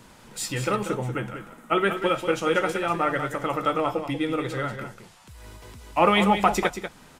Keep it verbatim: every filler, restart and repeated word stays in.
Si el trato se completa, tal vez puedas persuadir a Castellano para que rechace la oferta de trabajo pidiéndole que se quede en el club. Ahora mismo, Pachi, chica,